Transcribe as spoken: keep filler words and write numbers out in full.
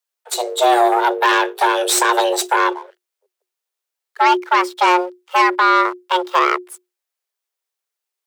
to do about um, solving this problem? Great question, Herba and Katz.